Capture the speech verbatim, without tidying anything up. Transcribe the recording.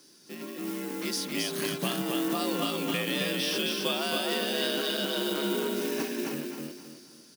И смех пополам переживая.